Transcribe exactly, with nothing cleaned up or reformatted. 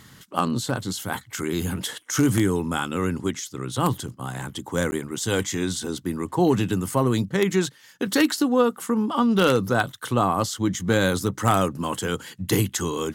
unsatisfactory and trivial manner in which the result of my antiquarian researches has been recorded in the following pages, it takes the work from under that class which bears the proud motto, Datur